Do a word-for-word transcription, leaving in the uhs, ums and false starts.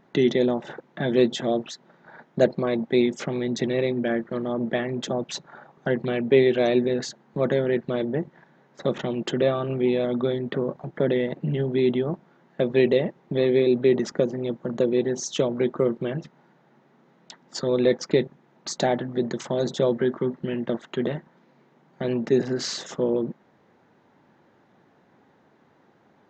detail of average jobs. That might be from engineering background or bank jobs, or it might be railways, whatever it might be. So from today on we are going to upload a new video every day where we will be discussing about the various job recruitments. So let's get started with the first job recruitment of today, and this is for